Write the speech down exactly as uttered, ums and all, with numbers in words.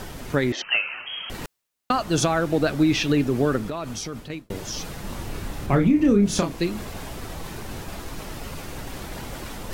Praise. It's not desirable that we should leave the Word of God and serve tables. Are you doing something